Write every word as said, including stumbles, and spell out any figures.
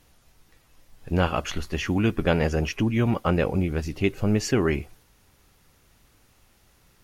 Nach Abschluss der Schule begann er sein Studium an der Universität von Missouri.